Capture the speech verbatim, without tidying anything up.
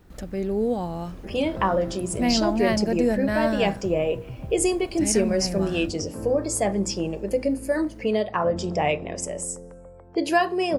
จะไปรู้หรอ Peanut allergies in children to be approved by the F D A is aimed at consumers from the ages of four to seventeen with a confirmed peanut allergy diagnosis. The drug may